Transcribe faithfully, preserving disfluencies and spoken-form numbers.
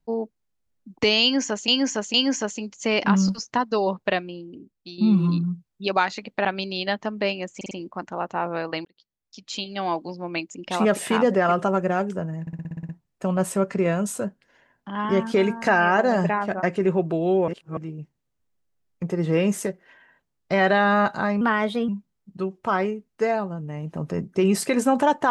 denso, assim, isso, assim, isso, assim, de ser Hum, assustador pra mim. E, uhum, e eu acho que pra menina também, assim, enquanto ela tava, eu lembro que, que tinham alguns momentos em que ela tinha a ficava. filha dela, ela estava grávida, né? Então nasceu a criança e Ah, aquele eu não cara, que- lembrava. aquele robô, aquele inteligência, era a imagem do pai dela, né? Então tem, tem isso que eles não trataram.